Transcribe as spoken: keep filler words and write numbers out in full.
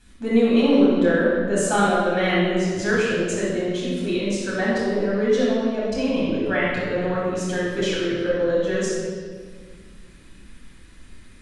The New Englander, the son of the man whose exertions had been chiefly instrumental in originally obtaining the grant of the northeastern fishery privileges,